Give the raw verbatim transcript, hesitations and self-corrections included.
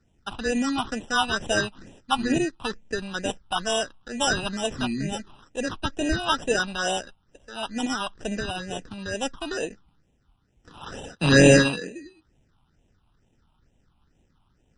Alltså det är många som frågar sig, vad blir posten med detta? Vad, vad är målsättningen? Mm. Är det spekulerande den här tendensen kan bli? Vad tror du? Eh,